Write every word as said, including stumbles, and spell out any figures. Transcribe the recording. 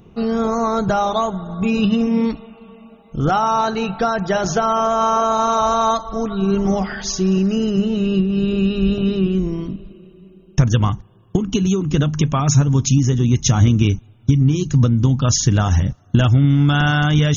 عند ربهم ذلك جزاء المحسنين। तर्जमा, उनके लिए उनके रब के पास हर वो चीज है जो ये चाहेंगे, ये नेक बंदों का सिला है। लहुम मा